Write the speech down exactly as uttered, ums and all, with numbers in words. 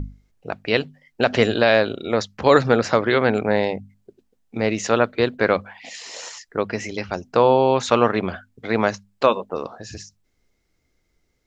La piel, la piel, la- los poros me los abrió, me, me, me erizó la piel, pero creo que sí le faltó solo rima. Rima es todo, todo. Ese es